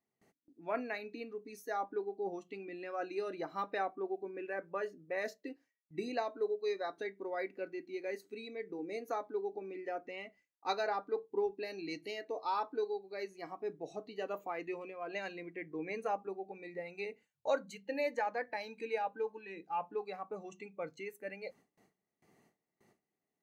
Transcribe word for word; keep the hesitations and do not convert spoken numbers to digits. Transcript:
One nineteen rupees से आप लोगों को होस्टिंग मिलने वाली है और यहाँ पे आप लोगों को मिल रहा है बस बेस्ट डील आप लोगों को ये वेबसाइट प्रोवाइड कर देती है गाइस। फ्री में डोमेन्स आप लोगों को मिल जाते हैं। अगर आप लोग प्रो प्लान लेते हैं तो आप लोगों को गाइस यहाँ पे बहुत ही ज़्यादा फायदे होने वाले हैं। अनलिमिटेड डोमेन्स आप लोगों को मिल जाएंगे और जितने ज़्यादा टाइम के लिए आप लोग आप लोग यहाँ पे होस्टिंग परचेज करेंगे